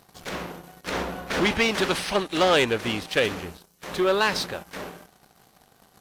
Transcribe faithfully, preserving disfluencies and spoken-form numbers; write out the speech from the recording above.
We've been to the front line of these changes, to Alaska.